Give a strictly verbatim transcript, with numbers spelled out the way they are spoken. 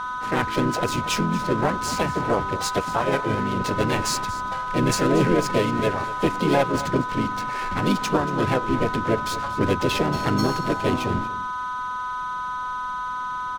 fractions as you choose the right set of rockets to fire Ernie into the nest. In this hilarious game there are fifty levels to complete, and each one will help you get to grips with addition and multiplication.